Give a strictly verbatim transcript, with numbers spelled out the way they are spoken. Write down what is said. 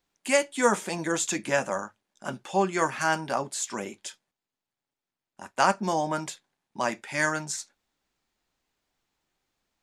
Get your fingers together and pull your hand out straight. At that moment, my parents